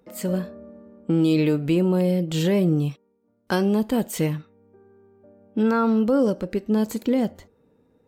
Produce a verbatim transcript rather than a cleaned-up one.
Цла. Нелюбимая Дженни. Аннотация. Нам было по пятнадцать лет.